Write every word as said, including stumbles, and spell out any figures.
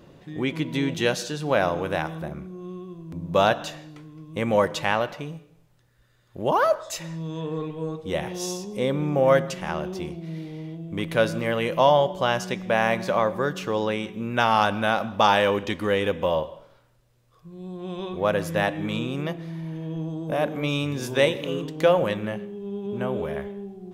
We could do just as well without them. But immortality? What? Yes, immortality. Because nearly all plastic bags are virtually non-biodegradable. What does that mean? That means they ain't going nowhere.